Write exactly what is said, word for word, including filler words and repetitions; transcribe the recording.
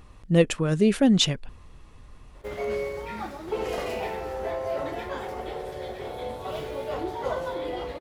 Noteworthy friendship.